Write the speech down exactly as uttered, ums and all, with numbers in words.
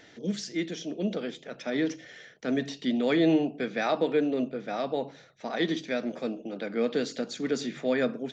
berufsethischen Unterricht erteilt, damit die neuen Bewerberinnen und Bewerber vereidigt werden konnten. Und da gehörte es dazu, dass sie vorher